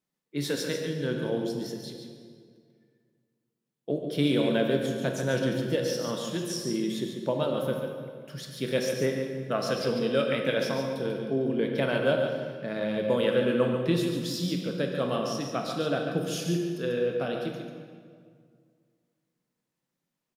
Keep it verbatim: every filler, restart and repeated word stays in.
Et ce serait une grosse déception. OK, on avait du patinage de vitesse. Ensuite, c'est c'est pas mal, en fait, tout ce qui restait dans cette journée-là intéressante euh, pour le Canada. Euh, bon, il y avait le long piste aussi, et peut-être commencer par cela, la poursuite euh, par équipe.